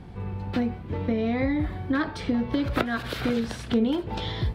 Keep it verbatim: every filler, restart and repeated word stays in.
like there, not too thick but not too skinny.